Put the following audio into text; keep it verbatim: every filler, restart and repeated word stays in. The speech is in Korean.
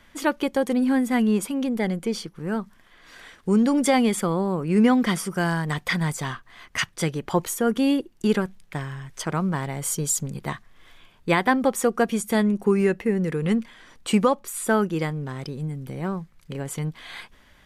스럽게 떠드는 현상이 생긴다는 뜻이고요. 운동장에서 유명 가수가 나타나자 갑자기 법석이 일었다처럼 말할 수 있습니다. 야단법석과 비슷한 고유어 표현으로는 뒤법석이란 말이 있는데요. 이것은